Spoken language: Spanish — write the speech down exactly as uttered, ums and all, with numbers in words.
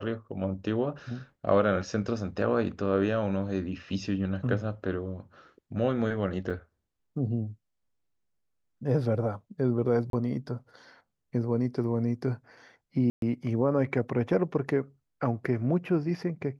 barrios como Antigua. Ujú. Ahora en el centro de Santiago hay todavía unos edificios y unas Mm, casas, pero muy, muy bonitas. ujú. Es verdad, es verdad, es bonito, es bonito, es bonito. Y, y bueno, hay que aprovecharlo porque aunque muchos dicen que